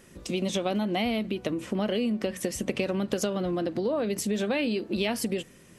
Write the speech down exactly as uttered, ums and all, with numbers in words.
Він живе на небі, там в хмаринках, це все таке романтизовано в мене було, він собі живе, і я собі